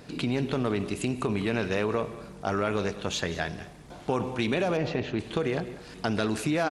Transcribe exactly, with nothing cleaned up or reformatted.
quinientos noventa y cinco millones de euros a lo largo de estos seis años. Por primera vez en su historia, Andalucía